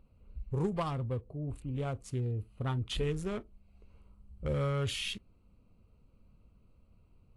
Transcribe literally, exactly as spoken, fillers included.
rubarbă cu filiație franceză uh, și